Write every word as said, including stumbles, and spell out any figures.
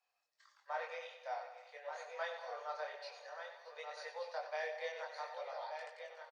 Margherita, che non fu mai coronata regina, venne sepolta a Bergen accanto alla madre.